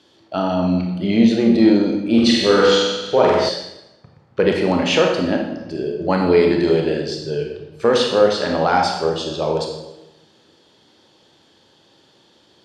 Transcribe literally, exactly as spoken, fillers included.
Um, you usually do each verse twice, but if you want to shorten it, the one way to do it is the first verse and the last verse is always